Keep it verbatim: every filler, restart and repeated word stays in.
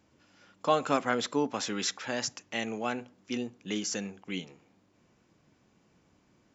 Concord Primary School Pasir Ris Crest and One Finlayson Green